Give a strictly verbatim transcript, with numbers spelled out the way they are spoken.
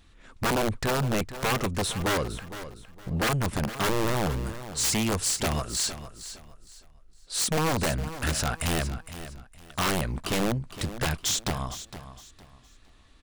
will in turn make part of this world one of an unknown sea of stars. Small then as I am, I am kin to that star.